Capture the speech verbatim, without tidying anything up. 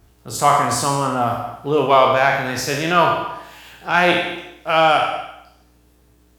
I was talking to someone uh, a little while back, and they said, you know, I, uh,